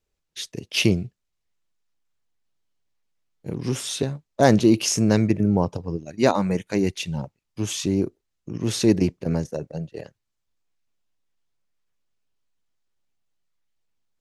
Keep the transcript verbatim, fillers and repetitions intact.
İşte Çin, e, Rusya. Bence ikisinden birini muhatap alırlar. Ya Amerika ya Çin abi. Rusya'yı Rusya'yı da iplemezler bence yani.